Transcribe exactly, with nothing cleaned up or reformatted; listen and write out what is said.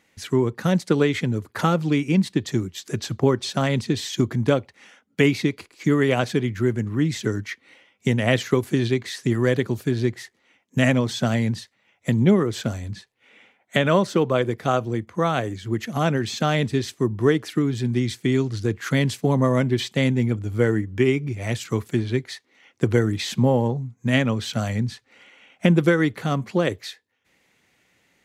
through a constellation of Kavli institutes that support scientists who conduct basic curiosity-driven research in astrophysics, theoretical physics, nanoscience, and neuroscience, and also by the Kavli Prize, which honors scientists for breakthroughs in these fields that transform our understanding of the very big, astrophysics, the very small, nanoscience, and the very complex,